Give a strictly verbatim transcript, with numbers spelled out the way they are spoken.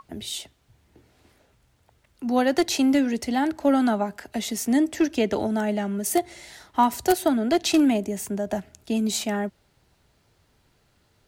demiş. Bu arada Çin'de üretilen CoronaVac aşısının Türkiye'de onaylanması hafta sonunda Çin medyasında da geniş yer